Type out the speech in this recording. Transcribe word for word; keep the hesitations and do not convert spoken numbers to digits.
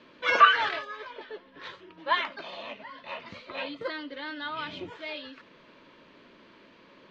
Vai! Aí sangrando, eu acho feio.